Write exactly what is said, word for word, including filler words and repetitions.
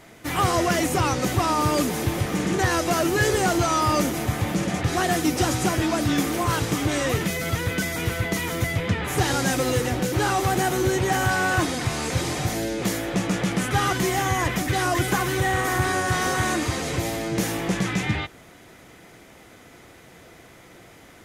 Always on the phone, never leave me alone. Why don't you just tell me what you want from me? Said I'll never leave you, no I'll never leave you. Stop the end, no it's not the end.